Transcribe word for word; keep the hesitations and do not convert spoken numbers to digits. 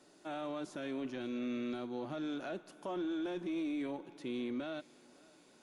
وسيجنبها الأتقى الذي يؤتي ماله